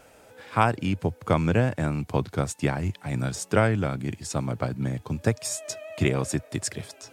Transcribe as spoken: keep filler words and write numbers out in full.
Her i Popkammeret, en podcast jeg, Einar Stray, lager i samarbeid med Kontekst, Kreos sitt tidsskrift.